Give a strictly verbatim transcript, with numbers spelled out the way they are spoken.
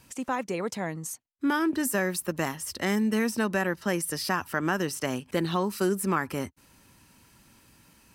sixty-five day returns. Mom deserves the best, and there's no better place to shop for Mother's Day than Whole Foods Market.